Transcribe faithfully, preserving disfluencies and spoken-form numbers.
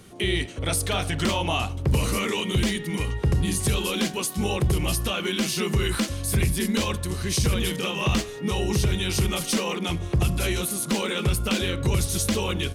и раскаты грома. Похороны ритма не сделали постмортем, оставили живых среди мертвых. Еще не вдова, но уже не жена в черном, отдается с горя, на столе гость стонет.